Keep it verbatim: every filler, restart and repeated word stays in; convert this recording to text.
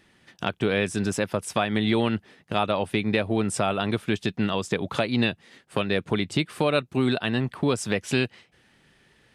Aktuell sind es etwa zwei Millionen, gerade auch wegen der hohen Zahl an Geflüchteten aus der Ukraine. Von der Politik fordert Brühl einen Kurswechsel.